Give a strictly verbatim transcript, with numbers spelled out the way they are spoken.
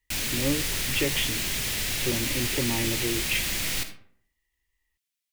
No objection to an interminable reach.